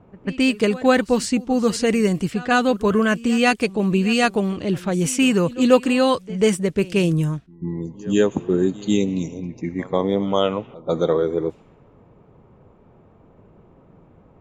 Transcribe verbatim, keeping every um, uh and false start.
Advertí que el cuerpo sí pudo ser identificado por una tía que convivía con el fallecido y lo crió desde pequeño. Mi tía fue quien identificó a mi hermano a través de los